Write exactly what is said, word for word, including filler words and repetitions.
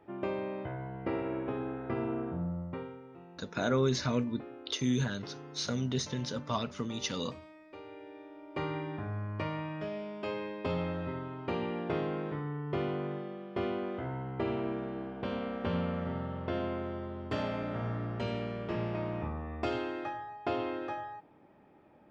The paddle is held with two hands, some distance apart from each other.